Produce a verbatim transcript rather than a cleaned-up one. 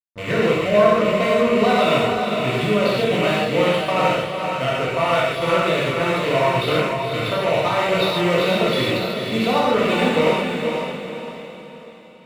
Here with four for the Playroom eleven is U S diplomat George Potter. Doctor Potter served as a consular officer in several high-risk U S embassies. He's author of the new book,